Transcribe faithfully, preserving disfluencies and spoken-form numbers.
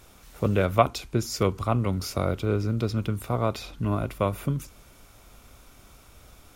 Von der Watt- bis zur Brandungsseite sind es mit dem Fahrrad nur etwa fünf